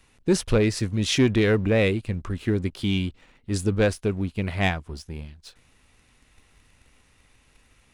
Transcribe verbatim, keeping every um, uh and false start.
This place, if Monsieur d'Herblay can procure the key, is the best that we can have, was the answer.